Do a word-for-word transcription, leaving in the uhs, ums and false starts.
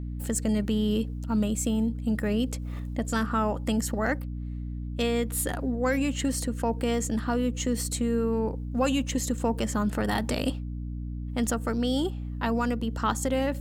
is going to be amazing and great. That's not how things work. It's where you choose to focus and how you choose to, what you choose to focus on for that day. And so for me, I want to be positive.